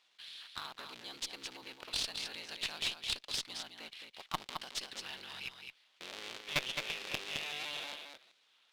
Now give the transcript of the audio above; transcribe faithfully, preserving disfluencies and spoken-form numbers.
A ve Vodňanském domově pro seniory začal žít před osmi lety po amputaci druhé nohy.